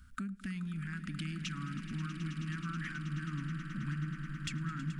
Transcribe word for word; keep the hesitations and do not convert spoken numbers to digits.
Good thing you had the gauge on, or would never have known when to run.